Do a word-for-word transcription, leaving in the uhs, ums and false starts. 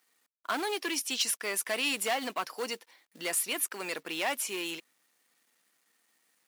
Оно не туристическое, скорее идеально подходит для светского мероприятия или